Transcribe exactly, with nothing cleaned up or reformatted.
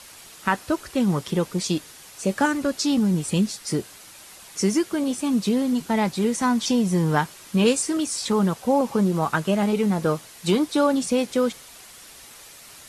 はち得点を記録し、セカンドチームに選出。続くにせんじゅうにからじゅうさんシーズンは、ネイスミス賞の候補にも挙げられるなど、順調に成長し、